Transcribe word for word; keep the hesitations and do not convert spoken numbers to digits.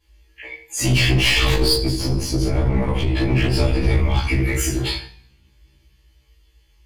Siegfried Strauß ist sozusagen auf die dunkle Seite der Macht gewechselt.